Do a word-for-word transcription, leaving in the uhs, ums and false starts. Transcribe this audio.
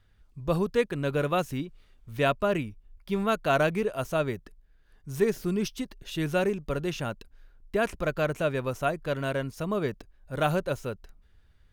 बहुतेक नगरवासी व्यापारी किंवा कारागीर असावेत, जे सुनिश्चित शेजारील प्रदेशांत त्याच प्रकारचा व्यवसाय करणाऱ्यांसमवेत राहत असत.